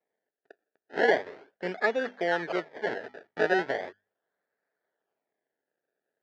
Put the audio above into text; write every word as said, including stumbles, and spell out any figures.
or in other forms of food that evolve.